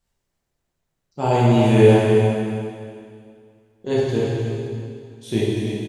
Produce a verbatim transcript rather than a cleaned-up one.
Ay, ni idea. Este, sí.